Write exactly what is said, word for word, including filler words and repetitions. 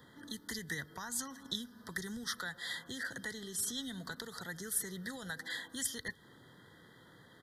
и три дэ пазл, и погремушка. Их дарили семьям, у которых родился ребенок. Если